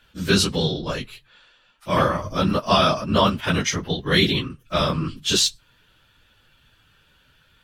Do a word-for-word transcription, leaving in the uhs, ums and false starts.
visible, like, or a, a non-penetrable rating. Um, just